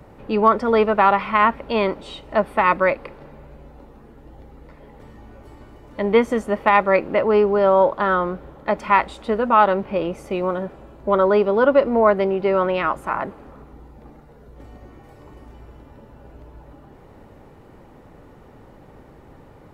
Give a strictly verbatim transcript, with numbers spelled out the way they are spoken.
You want to leave about a half inch of fabric. And this is the fabric that we will um, attach to the bottom piece. So you want to want to leave a little bit more than you do on the outside.